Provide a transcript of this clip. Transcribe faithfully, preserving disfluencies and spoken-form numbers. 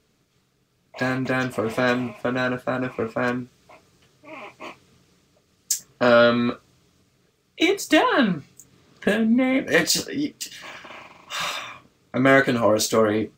Dan Dan for a fan, Fanana Fana for a fan. Um, it's done. The name. It's American Horror Story